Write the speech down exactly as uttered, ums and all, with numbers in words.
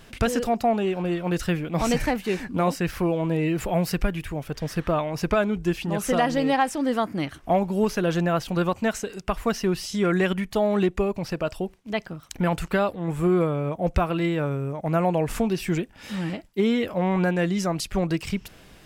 Passé trente ans, on est, on est, on est très vieux. Non, on c'est... est très vieux. Non, bon. c'est faux. On est, on sait pas du tout en fait. On sait pas. On sait pas à nous de définir bon, c'est ça. C'est la génération mais... des vingtenaires. En gros, c'est la génération des vingtenaires. C'est... Parfois, c'est aussi euh, l'ère du temps, l'époque. On sait pas trop. D'accord. Mais en tout cas, on veut euh, en parler euh, en allant dans le fond des sujets ouais. et on analyse un petit peu, on décrypte